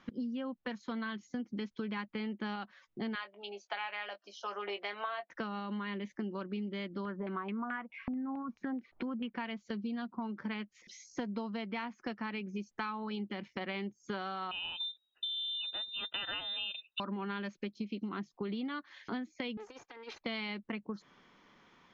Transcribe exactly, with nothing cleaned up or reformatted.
Eu personal sunt destul de atentă în administrarea lăptișorului de matcă, mai ales când vorbim de doze mai mari. Nu sunt studii care să vină concret să dovedească că ar exista o interferență hormonală specific masculină, însă există niște precursori